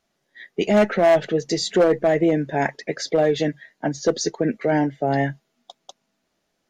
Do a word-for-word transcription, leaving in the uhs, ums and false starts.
The aircraft was destroyed by the impact, explosion and subsequent ground fire.